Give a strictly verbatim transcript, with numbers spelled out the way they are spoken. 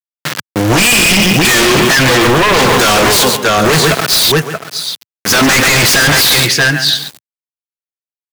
we do and the world does, does with us. With us. Does that make any sense? Any sense?